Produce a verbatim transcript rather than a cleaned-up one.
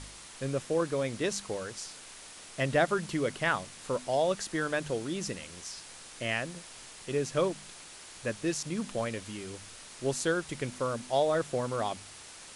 in the foregoing discourse, endeavored to account for all experimental reasonings, and it is hoped that this new point of view will serve to confirm all our former ob-